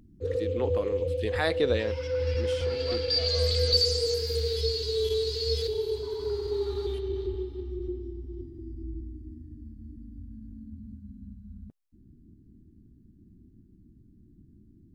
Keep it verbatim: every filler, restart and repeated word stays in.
نقطه ولا نقطتين حاجه كده يعني مش